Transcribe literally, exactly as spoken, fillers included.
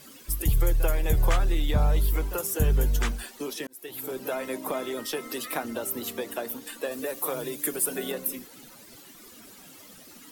dich für deine Quali, ja, ich würd dasselbe tun. Du schämst dich für deine Quali und shit, ich kann das nicht begreifen, denn der Quali-Kürbis an der Yeti